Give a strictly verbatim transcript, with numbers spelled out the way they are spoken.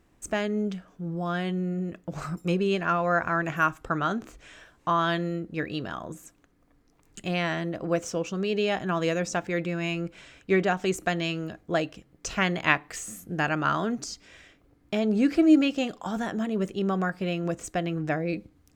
Spend one or maybe an hour, hour and a half per month on your emails. And with social media and all the other stuff you're doing, you're definitely spending like ten x that amount. And you can be making all that money with email marketing with spending very,